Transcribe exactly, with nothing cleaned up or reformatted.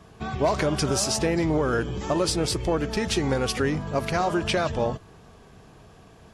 Welcome to the Sustaining Word, a listener-supported teaching ministry of Calvary Chapel.